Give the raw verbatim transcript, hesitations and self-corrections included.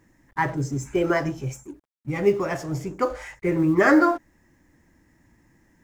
a tu sistema digestivo. Ya mi corazoncito, terminando